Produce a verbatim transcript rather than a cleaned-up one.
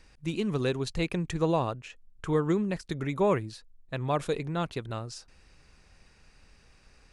The invalid was taken to the lodge, to a room next to Grigori's and Marfa Ignatyevna's.